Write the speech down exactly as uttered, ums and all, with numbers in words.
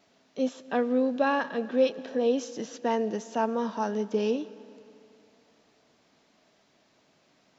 Is Aruba a great place to spend the summer holiday?